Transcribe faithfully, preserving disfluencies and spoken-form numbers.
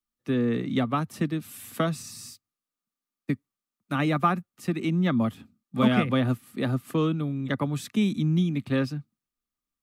øh, jeg var til det først... Det, nej, jeg var til det, inden jeg måtte. Hvor, okay. jeg, hvor jeg, havde, jeg havde fået nogle... Jeg går måske i niende klasse.